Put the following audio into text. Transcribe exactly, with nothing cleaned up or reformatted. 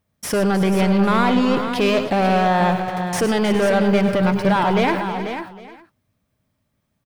Sono degli animali che eh, sono nel loro ambiente naturale